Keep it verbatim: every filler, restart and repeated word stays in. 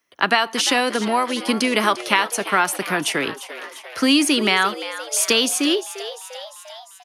about the show, the more we can do to help cats across the country. Please email Stacy